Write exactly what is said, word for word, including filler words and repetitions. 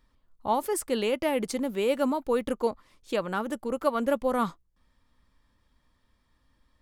ஆஃபீஸ்க்கு லேட் ஆயிடுச்சுன்னு வேகமா போயிட்டு இருக்கோம், எவனாவது குறுக்க வந்துற போறான்.